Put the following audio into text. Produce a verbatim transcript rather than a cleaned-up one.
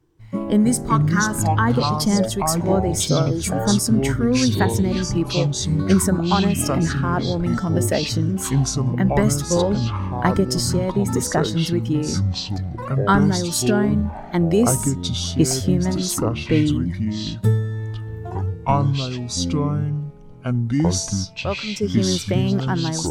In this podcast, I get the chance to explore these stories from some truly fascinating people in some honest and heartwarming conversations. And best of all, I get to share these discussions with you. I'm Nail Stone, and this is Humans Being. I'm Nail Stone, and this Welcome to Humans Being. I'm Nail